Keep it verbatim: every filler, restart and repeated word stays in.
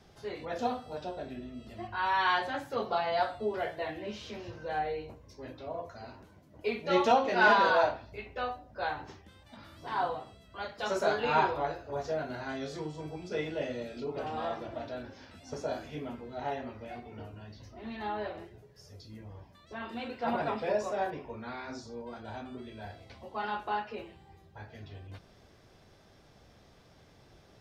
Watoka ndio nini jamani? Ah, sasa ubaya pura danishi mzai. Watoka. Nitoke niende wapi? Itoka. Sawa. Unachakuliwa. Sasa wachana na hayo. Si uzungumza ile lugha tunaweza patana. Sasa hii mambo haya mambo yangu unaonaje? Mimi na wewe. Sio. Sasa maybe kama kama pesa niko nazo, alhamdulillah. Uko na pake? Pake ndio nini?